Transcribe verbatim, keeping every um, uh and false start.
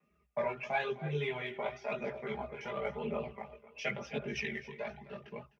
Parancsfájlok milliói passzálták folyamatosan a weboldalakat, sebezhetőségi után kutatva.